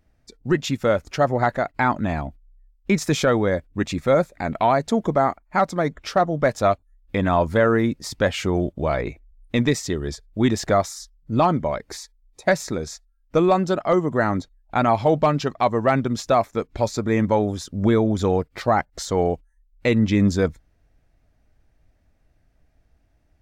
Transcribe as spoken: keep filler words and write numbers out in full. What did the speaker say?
Richie Firth Travel Hacker out now. It's the show where Richie Firth and I talk about how to make travel better in our very special way. In this series, we discuss Lime bikes, Teslas, the London Overground, and a whole bunch of other random stuff that possibly involves wheels or tracks or engines of